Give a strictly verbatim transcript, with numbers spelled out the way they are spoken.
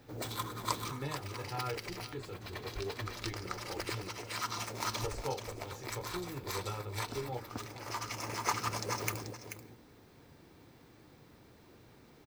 Men det här fokuset på utbyggnaden av vindkraft har skapat en situation då där de här klimat